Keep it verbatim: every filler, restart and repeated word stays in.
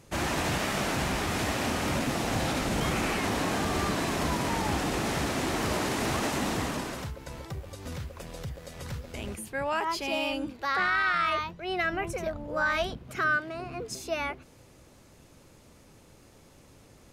Thanks for watching. Bye. Remember to like, comment, and share.